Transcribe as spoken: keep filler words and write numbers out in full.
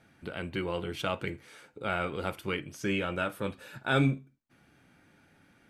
and do all their shopping. Uh, we'll have to wait and see on that front. Um,